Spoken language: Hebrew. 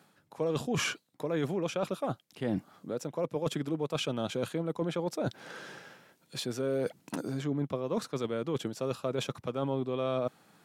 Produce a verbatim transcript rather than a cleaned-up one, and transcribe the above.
כל הרכוש, כל היבוא לא שייך לך. כן. בעצם כל הפירות שגדלו באותה שנה שייכים לכל מי שרוצה. שזה איזשהו מין פרדוקס כזה ביהדות, שמצד אחד יש הקפדה מאוד גדולה